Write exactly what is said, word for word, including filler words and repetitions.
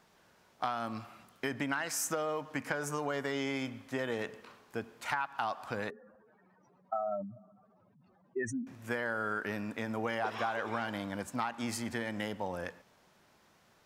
Um, it'd be nice though, because of the way they did it, the tap output um, isn't there in, in the way I've got it running, and it's not easy to enable it.